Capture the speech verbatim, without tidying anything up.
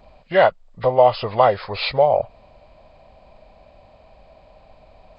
Yet the loss of life was small.